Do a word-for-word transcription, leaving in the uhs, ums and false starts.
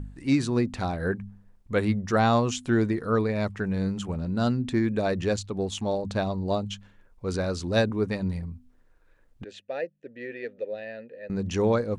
easily tired, but he drowsed through the early afternoons when a none too digestible small-town lunch was as lead within him. Despite the beauty of the land and the joy of